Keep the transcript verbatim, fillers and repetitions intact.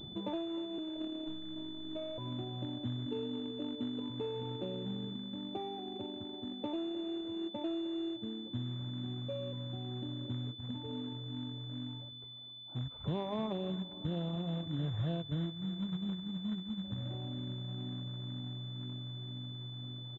Falling down to heaven.